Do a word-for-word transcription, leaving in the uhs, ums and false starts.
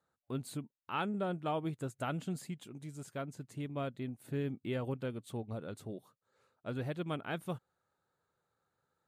Und zum anderen glaube ich, dass Dungeon Siege und dieses ganze Thema den Film eher runtergezogen hat als hoch. Also hätte man einfach